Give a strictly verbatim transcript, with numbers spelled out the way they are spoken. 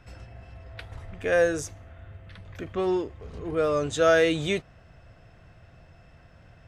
because people will enjoy YouTube.